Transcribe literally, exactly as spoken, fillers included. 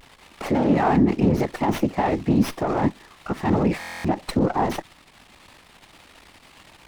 Crayon is a classical bean store, often referred to as